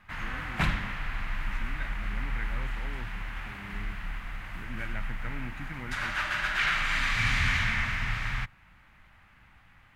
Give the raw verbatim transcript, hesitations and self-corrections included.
Sí, la, la habíamos regado todos, eh, le, le afectamos muchísimo el, el